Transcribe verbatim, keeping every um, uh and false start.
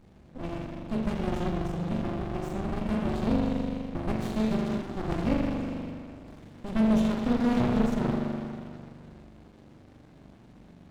Podemos